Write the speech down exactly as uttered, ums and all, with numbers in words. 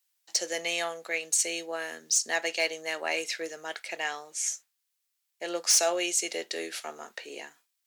to the neon green sea worms navigating their way through the mud canals. It looks so easy to do from up here.